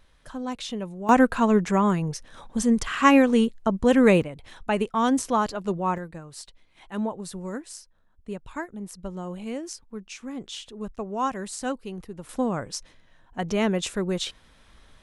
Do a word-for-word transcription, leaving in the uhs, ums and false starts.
collection of watercolor drawings was entirely obliterated by the onslaught of the water ghost, and what was worse, the apartments below his were drenched with the water soaking through the floors, a damage for which